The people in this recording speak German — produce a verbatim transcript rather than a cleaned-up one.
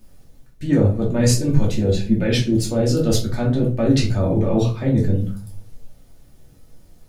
Bier wird meist importiert, wie beispielsweise das bekannte Baltika oder auch Heineken.